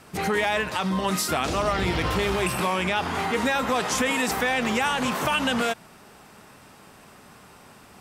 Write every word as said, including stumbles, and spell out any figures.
Created a monster. Not only the Kiwis blowing up, you've now got Cheetahs fan Yanni Thunderman.